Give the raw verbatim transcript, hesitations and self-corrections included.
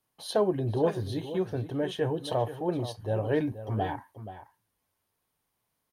Ssawlen-d wat zik yiwet n tmacahut ɣef win yesderɣil ṭṭmeɛ.